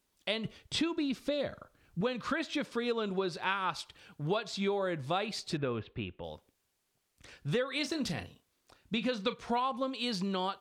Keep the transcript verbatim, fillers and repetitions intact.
And to be fair, when Chrystia Freeland was asked, what's your advice to those people? There isn't any, because the problem is not